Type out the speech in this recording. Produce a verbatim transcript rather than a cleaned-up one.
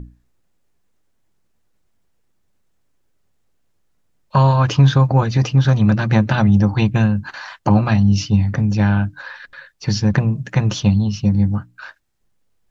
哦，听说过，就听说你们那边大米都会更饱满一些，更加就是更更甜一些，对吗？